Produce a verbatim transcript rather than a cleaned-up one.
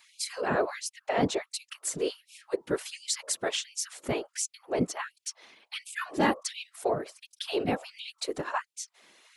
two hours the badger took its leave with profuse expressions of thanks and went out, and from that time forth it came every night to the hut.